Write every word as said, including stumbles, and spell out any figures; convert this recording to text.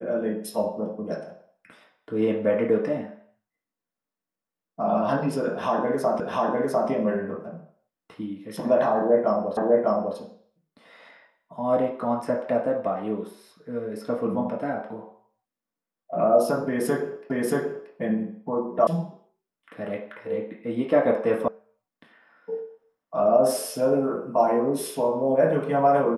Like software को कहते हैं। तो ये एम्बेडेड होते हैं? हाँ जी सर, हार्डवेयर के साथ हार्डवेयर के साथ ही एम्बेडेड होता है। ठीक है, समझा, हार्डवेयर काम कर हार्डवेयर काम कर सकते। और एक कॉन्सेप्ट आता है बायोस, इसका फुल फॉर्म पता है आपको? Sir basic basic input. Correct correct. ये क्या करते हैं? सर बायोस फर्मवेयर है जो कि हमारे